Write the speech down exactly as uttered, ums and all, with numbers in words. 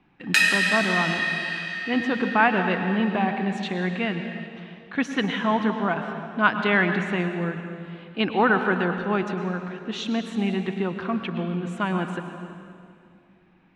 and spread butter on it, then took a bite of it and leaned back in his chair again. Kristen held her breath, not daring to say a word. In order for their ploy to work, the Schmidts needed to feel comfortable in the silence.